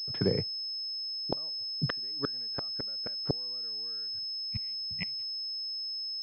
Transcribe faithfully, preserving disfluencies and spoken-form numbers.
today? Well, today we're going to talk about that four-letter word.